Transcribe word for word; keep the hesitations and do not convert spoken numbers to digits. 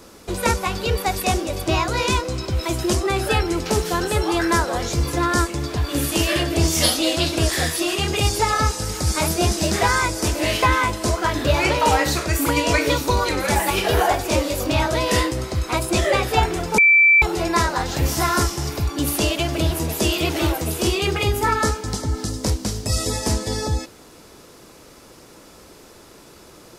За таким совсем не смелым, а снег на землю пухом медленно ложится. И серебрится, серебрится, серебрится, а снег летает, снег летает пухом белым. Мы любуем за таким совсем не смелым, а снег на землю пухом медленно ложится. И серебрится, серебрится, серебрится.